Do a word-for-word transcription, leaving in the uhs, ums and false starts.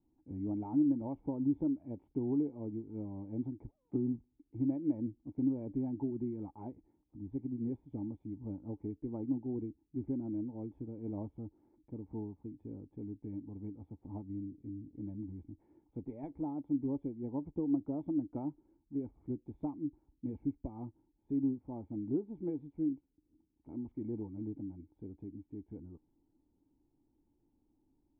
øh, Johan Lange, men også for ligesom at Ståle og, og Anton kan føle hinanden an og finde ud af, at det er en god idé eller ej. Fordi så kan de næste sommer sige, okay, det var ikke nogen god idé, vi finder en anden rolle til dig, eller også kan du få fri til at, til at løbe derhen, hvor du vil, og så har vi en, en, en anden løsning. Så det er klart, som du også sagde, jeg kan godt forstå, at man gør, som man gør, ved at flytte det sammen, men jeg synes bare, set ud fra sådan en ledelsesmæssigt syn, der er måske lidt underligt, at man sætter teknisk direktør ned.